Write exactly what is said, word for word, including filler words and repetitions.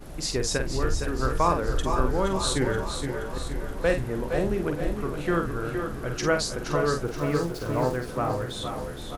Theseus sent word through her father to her royal suitor, wed him only when he procured her a dress the color of the fields and all their flowers.